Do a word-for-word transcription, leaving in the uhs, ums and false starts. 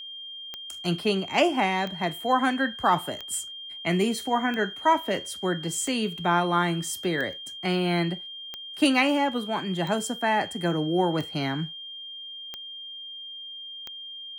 And King Ahab had four hundred prophets, and these four hundred prophets were deceived by a lying spirit. And King Ahab was wanting Jehoshaphat to go to war with him.